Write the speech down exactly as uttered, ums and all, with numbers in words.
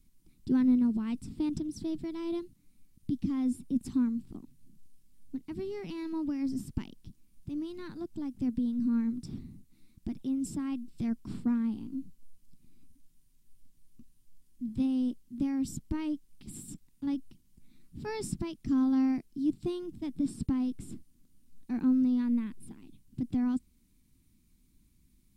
Do you want to know why it's a phantom's favorite item? Because it's harmful. Whenever your animal wears a spike, they may not look like they're being harmed, but inside they're crying. They, there are spikes, like for a spike collar, you think that the spikes are only on that side, but they're also